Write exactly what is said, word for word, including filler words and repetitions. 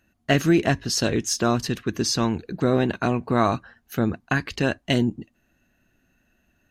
Every episode started with the song "Groen Algra" from actor N.